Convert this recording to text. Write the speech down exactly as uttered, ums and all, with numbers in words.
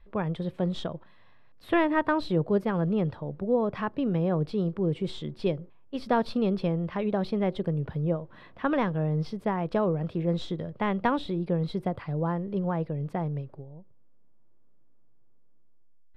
不然就是分手。虽然他当时有过这样的念头，不过他并没有进一步的去实践，一直到七年前他遇到现在这个女朋友，他们两个人是在交友软体认识的，但当时一个人是在台湾，另外一个人在美国。